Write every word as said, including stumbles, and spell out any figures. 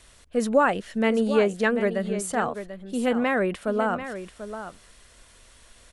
His wife, many years younger than himself, he had married for love.